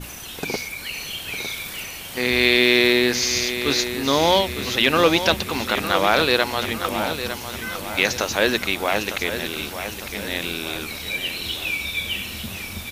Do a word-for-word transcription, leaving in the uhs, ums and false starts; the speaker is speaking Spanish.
Eh, pues no, pues, o sea, yo no lo vi tanto como carnaval, era más bien como fiesta, ¿sabes? De que igual, de que en el, en el